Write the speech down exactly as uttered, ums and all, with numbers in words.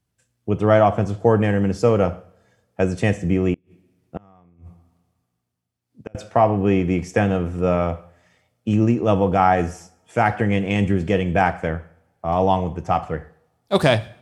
with the right offensive coordinator in Minnesota, has a chance to be elite. Um, that's probably the extent of the elite level guys, factoring in Andrews getting back there, uh, along with the top three. Okay.